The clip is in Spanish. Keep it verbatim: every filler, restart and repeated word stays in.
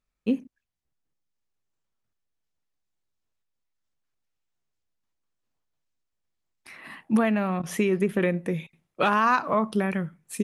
¿Sí? Bueno, sí, es diferente. Ah, oh, claro, sí.